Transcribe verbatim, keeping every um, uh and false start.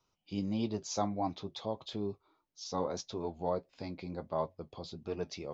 He needed someone to talk to so as to avoid thinking about the possibility of